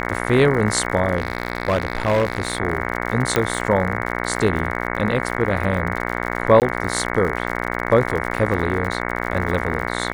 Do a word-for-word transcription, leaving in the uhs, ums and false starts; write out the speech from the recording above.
a fear inspired by the power of the sword, in so strong, steady, and expert a hand, quelled the spirit both of cavaliers and levellers.